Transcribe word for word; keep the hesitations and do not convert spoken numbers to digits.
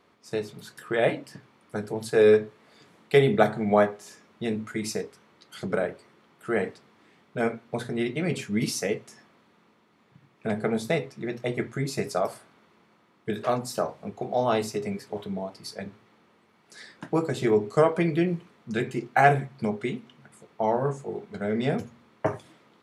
says ons create, dat ons ken die black and white een preset gebruik, create. Nou, ons kan die image reset, en dan kan ons net, jy weet, uit jou presets af, jy dit aanstel, dan kom al die settings outomaties in. Ook as jy wil cropping doen, druk die R knoppie, R vir Romeo,